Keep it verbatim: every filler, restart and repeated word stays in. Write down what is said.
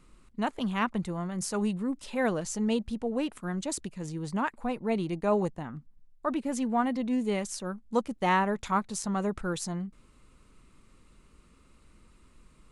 Nothing happened to him, and so he grew careless and made people wait for him just because he was not quite ready to go with them, or because he wanted to do this, or look at that, or talk to some other person.